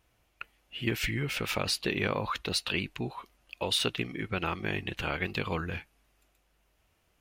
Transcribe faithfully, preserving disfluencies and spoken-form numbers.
Hierfür verfasste er auch das Drehbuch, außerdem übernahm er eine tragende Rolle.